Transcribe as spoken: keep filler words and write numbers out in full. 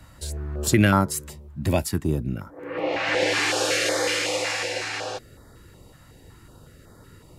třináct dvacet jedna.